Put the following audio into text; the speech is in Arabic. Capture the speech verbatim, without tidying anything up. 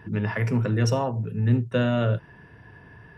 من الحاجات اللي مخليها صعب ان انت